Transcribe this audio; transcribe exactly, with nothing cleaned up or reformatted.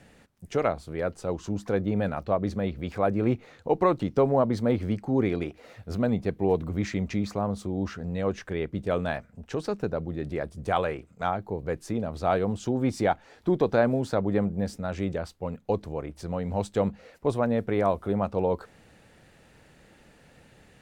Čoraz viac sa už sústredíme na to, aby sme ich vychladili, oproti tomu, aby sme ich vykúrili. Zmeny teplôt k vyšším číslam sú už neodškriepiteľné. Čo sa teda bude diať ďalej? A ako veci navzájom súvisia? Túto tému sa budem dnes snažiť aspoň otvoriť s mojím hosťom. Pozvanie prijal klimatológ